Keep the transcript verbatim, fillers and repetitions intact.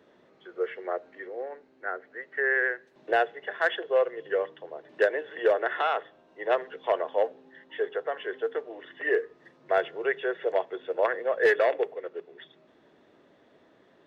چیزاش اومد بیرون نزدیک نزدیک هشت هزار میلیارد تومان. یعنی زیانه هست. اینم خانه ها شرکت هم شرکت بورسیه، مجبوره که سه ماه به سه ماه اینا اعلام بکنه به بورس.